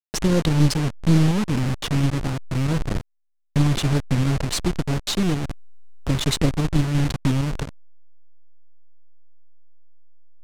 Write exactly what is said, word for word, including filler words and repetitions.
So a damsel in mourning returned about her mother, and when she heard her mother speak about Sheila, then she spake openly unto King Arthur.